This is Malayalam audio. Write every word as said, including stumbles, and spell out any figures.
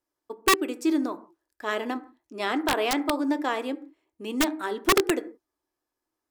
തൊപ്പി പിടിച്ചിരുന്നോ, കാരണം ഞാൻ പറയാൻ പോകുന്ന കാര്യം നിന്നെ അത്ഭുതപ്പെടുത്തും.